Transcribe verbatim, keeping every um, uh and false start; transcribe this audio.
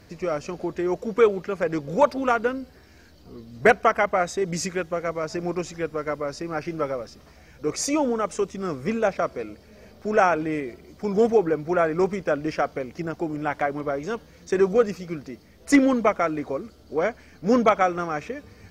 Situation côté yo couper route là, fait de gros trous là-dedans. Bête pas qu'à passer, bicyclette pas qu'à passer, motocyclette pas qu'à passer, machine pas qu'à passer. Donc si on a sorti dans ville la Chapelle pour aller pour le gros problème pour aller l'hôpital de Chapelle qui dans commune la Caille par exemple, c'est de grosses difficultés. Si moun pas qu'à l'école, ouais, moun pas qu'à dans marché,